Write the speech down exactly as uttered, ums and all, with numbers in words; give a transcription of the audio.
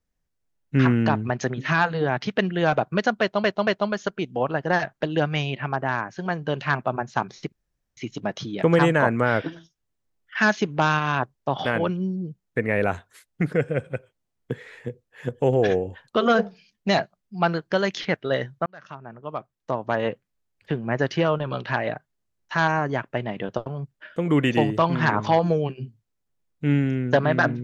อืขากลับมันมจะมีท่าเรือที่เป็นเรือแบบไม่จำเป็นต้องไปต้องไปต้องไปสปีดโบ๊ทอะไรก็ได้เป็นเรือเมล์ธรรมดาซึ่งมันเดินทางประมาณสามสิบสี่สิบนาทีอะก็ไม่ได้ข้ามเกาะนานมากห้าสิบบาทต่อคนั่นนเป็นไงล่ะโอ้โหก็เลยเนี่ยมันก็เลยเข็ดเลยตั้งแต่คราวนั้นก็แบบต่อไปถึงแม้จะเที่ยวในเมืองไทยอ่ะถ้าอยากไปไหนเดี๋ยวต้องต้องดูดีคงต้องหาๆอืมข้อมูลอืมจะไม่แบบอืม